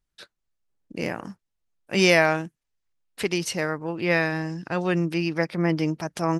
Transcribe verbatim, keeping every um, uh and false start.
Yeah. Yeah. Pretty terrible. Yeah. I wouldn't be recommending Patong.